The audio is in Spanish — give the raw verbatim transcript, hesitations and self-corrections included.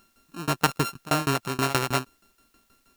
va a participar en la primera